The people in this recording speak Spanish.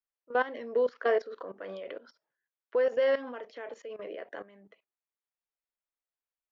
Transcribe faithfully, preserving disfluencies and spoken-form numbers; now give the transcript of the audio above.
Van en busca de sus compañeros, pues deben marcharse inmediatamente.